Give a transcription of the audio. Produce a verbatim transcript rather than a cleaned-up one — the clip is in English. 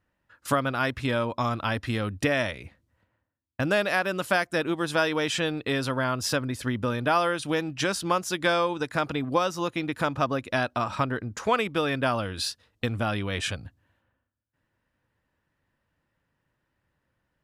from an I P O on I P O day. And then add in the fact that Uber's valuation is around seventy-three billion dollars, when just months ago, the company was looking to come public at one hundred twenty billion dollars in valuation.